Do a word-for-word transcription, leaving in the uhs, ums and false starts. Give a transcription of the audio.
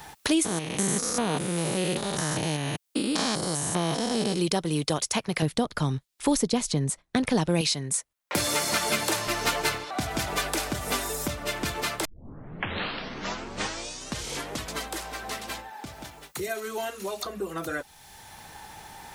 Please w w w dot technicove dot com for suggestions and collaborations. Hey everyone, welcome to another episode.